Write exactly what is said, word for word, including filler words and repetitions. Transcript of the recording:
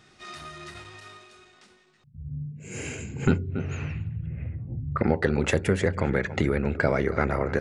Como que el muchacho se ha convertido en un caballo ganador de